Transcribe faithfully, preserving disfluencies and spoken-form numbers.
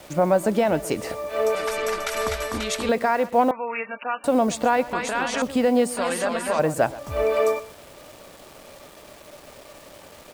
Vama za genocid. Niški lekari ponovo u jednočasovnom štrajku traže ukidanje solidarnog poreza.